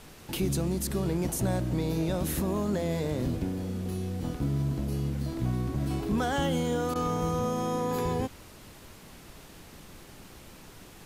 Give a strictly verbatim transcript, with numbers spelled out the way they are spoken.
Kids don't need schooling, it's not me you're fooling. My own.